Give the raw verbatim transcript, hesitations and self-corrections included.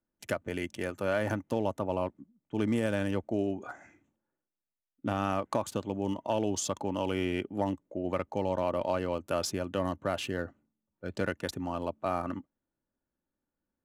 pelikieltoja. Eihän tuolla tavalla tuli mieleen joku nämä kaksituhattaluvun alussa, kun oli Vancouver, Colorado ajoilta ja siellä Donald Brashear löi törkeästi mailla päähän.